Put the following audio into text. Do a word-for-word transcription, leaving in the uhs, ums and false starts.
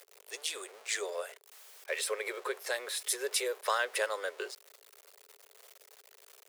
that you enjoy. I just want to give a quick thanks to the Tier five channel members.